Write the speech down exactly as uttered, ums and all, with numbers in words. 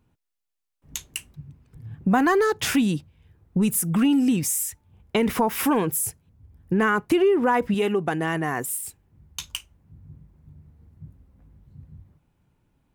Banana tree with green leaves, and for front, na three ripe yellow bananas.